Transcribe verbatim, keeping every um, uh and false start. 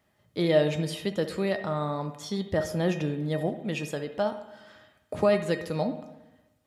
Et euh, je me suis fait tatouer un petit personnage de Miro, mais je savais pas quoi exactement.